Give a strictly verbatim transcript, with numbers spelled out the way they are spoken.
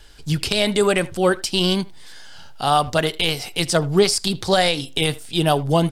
You can do it in fourteen, uh, but it, it, it's a risky play if, you know, one